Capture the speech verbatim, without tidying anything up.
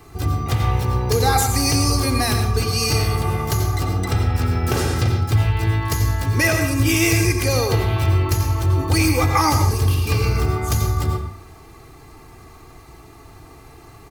but I still remember you. A million years ago, we were only